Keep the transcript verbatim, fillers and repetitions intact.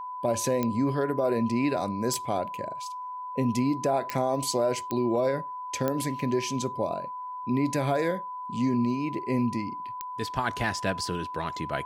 by saying you heard about Indeed on this podcast. Indeed.com slash Blue Wire. Terms and conditions apply. Need to hire? You need Indeed. This podcast episode is brought to you by